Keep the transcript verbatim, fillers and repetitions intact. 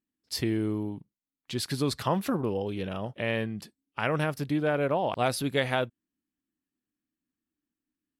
to just because it was comfortable, you know, and I don't have to do that at all. Last week I had